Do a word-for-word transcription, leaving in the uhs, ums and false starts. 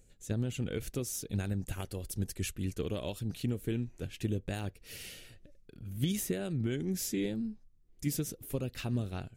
Sie haben ja schon öfters in einem Tatort mitgespielt oder auch im Kinofilm Der Stille Berg. Wie sehr mögen Sie dieses vor der Kamera